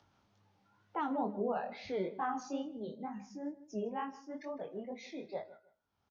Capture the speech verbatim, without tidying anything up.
大莫古尔是巴西米纳斯吉拉斯州的一个市镇。